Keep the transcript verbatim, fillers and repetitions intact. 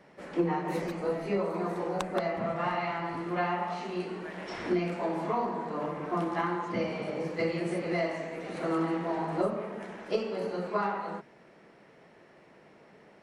in altre situazioni, o comunque provare a misurarci nel confronto con tante esperienze diverse che ci sono nel mondo, e questo sguardo